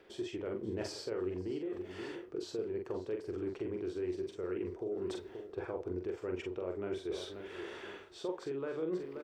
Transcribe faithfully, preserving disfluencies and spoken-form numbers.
You don't necessarily need it, but certainly in the context of leukemic disease, it's very important to help in the differential diagnosis. S O X eleven